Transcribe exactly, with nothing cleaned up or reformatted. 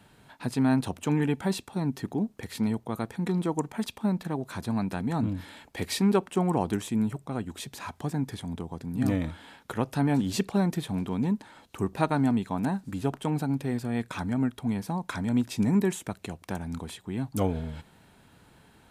하지만 접종률이 팔십 퍼센트고 백신의 효과가 평균적으로 팔십 퍼센트라고 가정한다면 음. 백신 접종으로 얻을 수 있는 효과가 육십사 퍼센트 정도거든요. 네. 그렇다면 이십 퍼센트 정도는 돌파 감염이거나 미접종 상태에서의 감염을 통해서 감염이 진행될 수밖에 없다라는 것이고요. 오.